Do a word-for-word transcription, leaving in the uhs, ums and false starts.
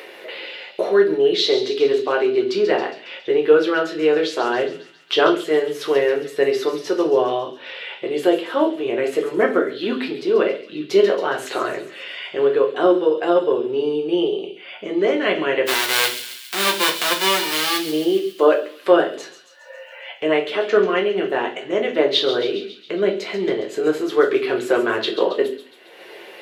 coordination to get his body to do that. Then he goes around to the other side, jumps in, swims, then he swims to the wall, and he's like, help me. And I said, remember, you can do it. You did it last time. And we go elbow, elbow, knee, knee. And then I might have added elbow, elbow, knee, knee, foot, foot. And I kept reminding him that. And then eventually, in like ten minutes, and this is where it becomes so magical, it,